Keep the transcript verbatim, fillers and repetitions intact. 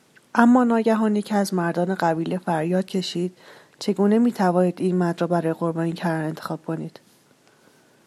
اما ناگهان یکی از مردان قبیله فریاد کشید: چگونه میتوانید این مرد را برای قربانی کردن انتخاب کنید؟